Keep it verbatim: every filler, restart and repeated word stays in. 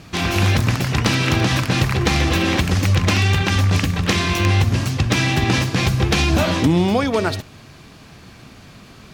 Muy buenas tardes.